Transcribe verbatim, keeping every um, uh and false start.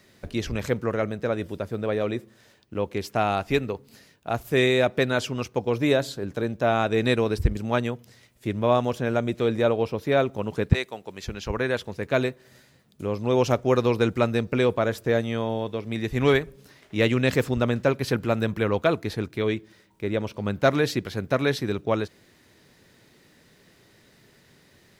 Aquí es un ejemplo realmente la Diputación de Valladolid lo que está haciendo. Hace apenas unos pocos días, el treinta de enero de este mismo año, firmábamos en el ámbito del diálogo social con U G T, con comisiones obreras, con CECALE, los nuevos acuerdos del plan de empleo para este año dos mil diecinueve, y hay un eje fundamental que es el plan de empleo local, que es el que hoy queríamos comentarles y presentarles y del cual